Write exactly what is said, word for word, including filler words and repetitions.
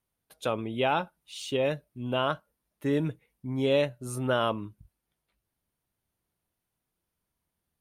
Oświadczam, ja się na tym nie znam